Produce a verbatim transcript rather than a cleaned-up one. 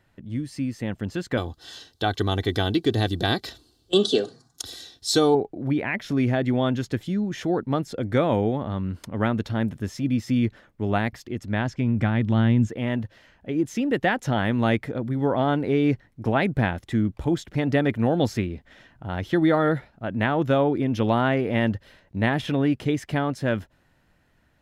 at U C San Francisco. Doctor Monica Gandhi, good to have you back. Thank you. So we actually had you on just a few short months ago, um, around the time that the C D C relaxed its masking guidelines, and it seemed at that time like uh, we were on a glide path to post-pandemic normalcy. Uh, here we are uh, now, though, in July, and nationally, case counts have